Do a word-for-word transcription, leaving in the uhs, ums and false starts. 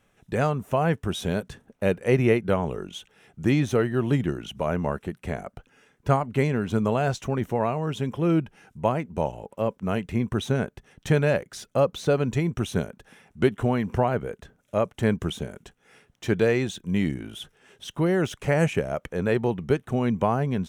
down five percent at eighty-eight dollars. These are your leaders by market cap. Top gainers in the last twenty-four hours include Byteball, up nineteen percent, ten X, up seventeen percent, Bitcoin Private, up ten percent. Today's news. Square's Cash App enabled Bitcoin buying and